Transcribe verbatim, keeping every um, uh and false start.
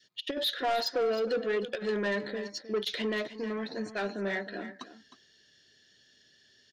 Ships cross below the Bridge of the Americas, which connect North and South America.